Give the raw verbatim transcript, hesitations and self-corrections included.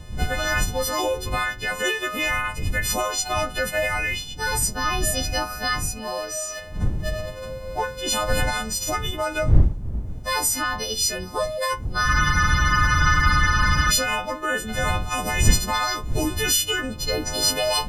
Das weiß ich doch, Rasmus. Und ich habe keine Angst vor niemandem. Das habe ich schon hundertmal. Sterben müssen wir, aber nicht wahr. Und es stimmt, und es war.